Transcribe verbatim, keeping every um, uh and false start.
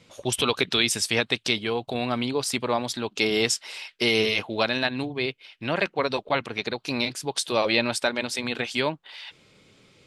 Justo lo que tú dices, fíjate que yo con un amigo sí probamos lo que es eh, jugar en la nube, no recuerdo cuál, porque creo que en Xbox todavía no está, al menos en mi región,